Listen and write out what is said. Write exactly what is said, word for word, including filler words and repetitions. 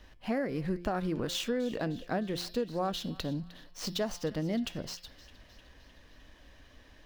Harry, who thought he was shrewd and understood Washington, suggested an interest.